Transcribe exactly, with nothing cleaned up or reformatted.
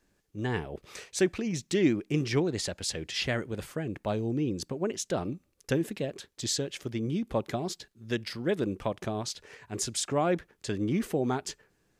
now. So please do enjoy this episode, share it with a friend by all means. But when it's done, don't forget to search for the new podcast, The Driven Podcast, and subscribe to the new format,